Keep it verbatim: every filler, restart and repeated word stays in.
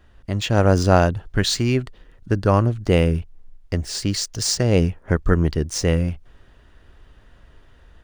And Shahrazad perceived the dawn of day and ceased to say her permitted say.